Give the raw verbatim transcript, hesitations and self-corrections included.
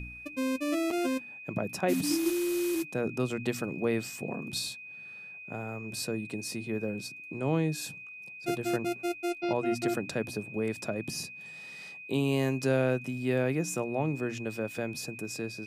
And by types, th those are different waveforms. Um, so you can see here there's noise, so different, all these different types of wave types. And uh, the uh, I guess the long version of F M synthesis is